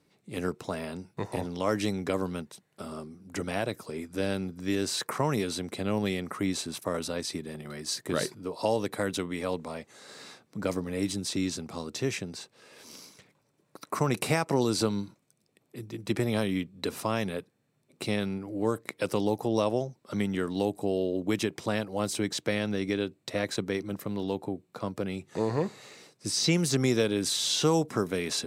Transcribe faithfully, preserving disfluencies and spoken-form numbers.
in her plan uh-huh. and enlarging government um, dramatically, then this cronyism can only increase as far as I see it anyways, because right. the, all the cards will be held by government agencies and politicians. Crony capitalism, depending on how you define it, can work at the local level. I mean, your local widget plant wants to expand, they get a tax abatement from the local company. Mm-hmm. It seems to me that is so pervasive